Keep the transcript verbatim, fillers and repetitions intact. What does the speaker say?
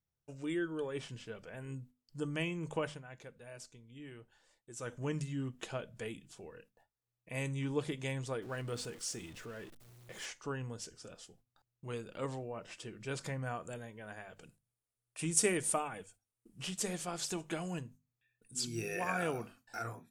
a weird relationship. And the main question I kept asking you is like, when do you cut bait for it? And you look at games like Rainbow Six Siege, right? Extremely successful. With Overwatch two, just came out, that ain't gonna happen. G T A five, G T A five still going. It's yeah, wild. I don't